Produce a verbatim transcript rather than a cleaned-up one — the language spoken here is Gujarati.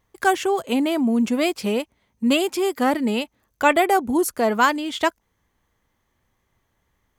કશું એને મૂંઝવે છે ને જે ઘરને કડડભૂસ કરવાની શક્તિ